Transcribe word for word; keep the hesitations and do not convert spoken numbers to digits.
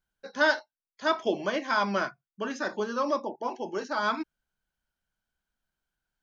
ถ้าถ้าผมไม่ทำอ่ะบริษัทควรจะต้องมาปกป้องผมด้วยซ้ำ